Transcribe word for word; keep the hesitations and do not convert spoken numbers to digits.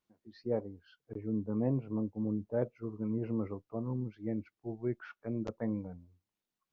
Beneficiaris: ajuntaments, mancomunitats, organismes autònoms i ens públics que en depenguen.